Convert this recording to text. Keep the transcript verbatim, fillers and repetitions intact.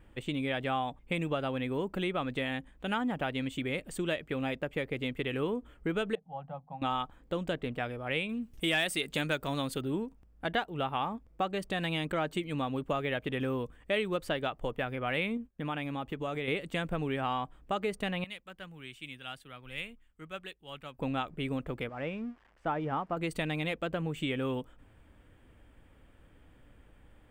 ရှိနေကြတာကြောင့်ဟိန္ဒူဘာသာဝင်တွေကိုကလေးပါမကျန်တနာညာထားခြင်းမရှိဘဲအစုလိုက်အပြုံလိုက်တပ်ဖြတ်ခဲ့ခြင်းဖြစ်တယ်လို့ Republic World dot com ကသုံးသပ်တင်ပြခဲ့ပါတယ်။ A I S ရဲ့အကြမ်းဖက်ခေါင်းဆောင်ဆိုသူအတအူလာဟာပါကစ္စတန်နိုင်ငံကရာချိမြို့မှာမွေးဖွားခဲ့တာဖြစ်တယ်လို့အဲဒီ website ကဖော်ပြခဲ့ပါတယ်။မြန်မာနိုင်ငံမှာဖြစ်ပွားခဲ့တဲ့အကြမ်းဖက်မှုတွေဟာပါကစ္စတန်နိုင်ငံနဲ့ပတ်သက်မှုတွေရှိနေသလားဆိုတာကိုလည်း Republic World dot com ကပြီးခွန်းထုတ်ခဲ့ပါတယ်။စာအီဟာပါကစ္စတန်နိုင်ငံနဲ့ပတ်သက်မှုရှိရလို့